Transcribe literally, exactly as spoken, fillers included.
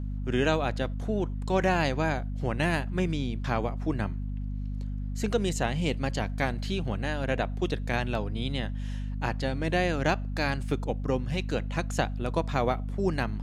หรือเราอาจจะพูดก็ได้ว่าหัวหน้าไม่มีภาวะผู้นำซึ่งก็มีสาเหตุมาจากการที่หัวหน้าระดับผู้จัดการเหล่านี้เนี่ยอาจจะไม่ได้รับการฝึกอบรมให้เกิดทักษะแล้วก็ภาวะผู้นำ